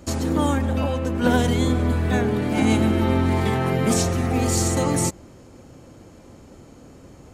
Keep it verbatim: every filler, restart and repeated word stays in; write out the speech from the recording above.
Torn to hold the blood in her hand. A mystery so